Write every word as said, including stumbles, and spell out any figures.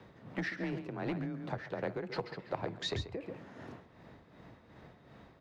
düşme ihtimali büyük taşlara göre çok çok daha yüksektir.